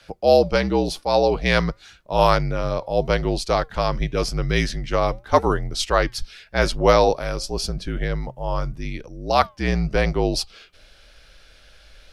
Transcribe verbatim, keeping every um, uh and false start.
All Bengals. Follow him on uh, all bengals dot com. He does an amazing job covering the Stripes, as well as listen to him on the Locked In Bengals